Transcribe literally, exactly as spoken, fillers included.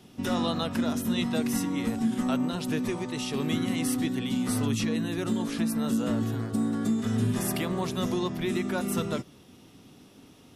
Дала на красной такси. Однажды ты вытащил меня из петли, случайно вернувшись назад. С кем можно было пререкаться так?